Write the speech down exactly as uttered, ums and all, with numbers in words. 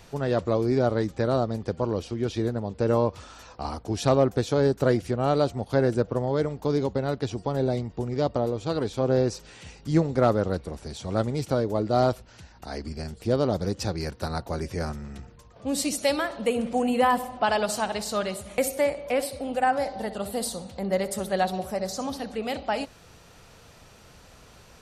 una y aplaudida reiteradamente por los suyos, Irene Montero ha acusado al P S O E de traicionar a las mujeres, de promover un código penal que supone la impunidad para los agresores y un grave retroceso. La ministra de Igualdad ha evidenciado la brecha abierta en la coalición. Un sistema de impunidad para los agresores. Este es un grave retroceso en derechos de las mujeres. Somos el primer país.